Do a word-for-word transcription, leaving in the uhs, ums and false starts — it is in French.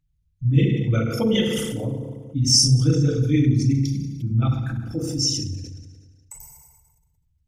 Mais pour la première fois, ils sont réservés aux équipes de marques professionnelles.